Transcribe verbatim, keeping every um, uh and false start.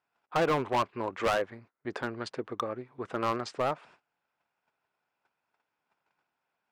I don't want no driving, returned Mister Peggotty, with an honest laugh.